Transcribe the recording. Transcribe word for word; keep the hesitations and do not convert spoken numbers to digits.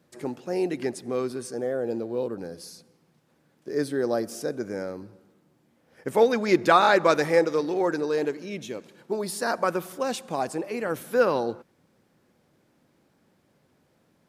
complained against Moses and Aaron in the wilderness. The Israelites said to them, "If only we had died by the hand of the Lord in the land of Egypt, when we sat by the flesh pots and ate our fill."